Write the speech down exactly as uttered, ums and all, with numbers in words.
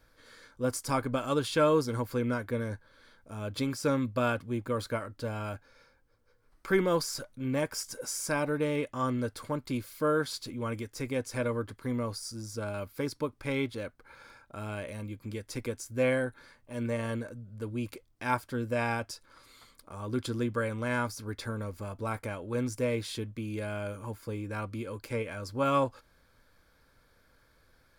Let's talk about other shows, and hopefully I'm not going to uh, jinx them, but we've of course got uh, Primos next Saturday on the twenty-first. You want to get tickets, head over to Primos's uh, Facebook page, at, uh, and you can get tickets there. And then the week after that, Uh, Lucha Libre and Laughs, the return of uh, Blackout Wednesday should be, uh, hopefully that'll be okay as well.